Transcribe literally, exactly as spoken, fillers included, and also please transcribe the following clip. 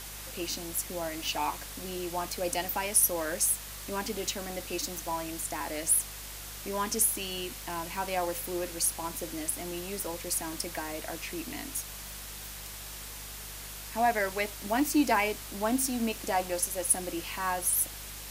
patients who are in shock. We want to identify a source. We want to determine the patient's volume status. We want to see um, how they are with fluid responsiveness, and we use ultrasound to guide our treatment. However, with once you diet, once you make the diagnosis that somebody has